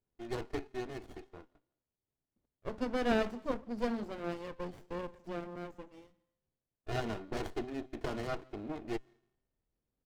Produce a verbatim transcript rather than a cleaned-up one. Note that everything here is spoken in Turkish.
Gerçek diye ne edecekler? O kadar ağacı toplayacağım o zaman ya da işte atacağım malzemeyi. Aynen. Başta büyük bir tane yaptın mı?